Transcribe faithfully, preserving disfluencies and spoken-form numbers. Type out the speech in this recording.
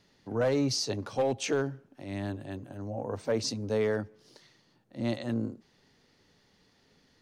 race and culture and, and, and what we're facing there. And, and